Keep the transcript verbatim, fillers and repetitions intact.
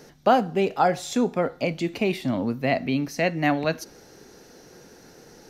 but they are super educational. With that being said, now let's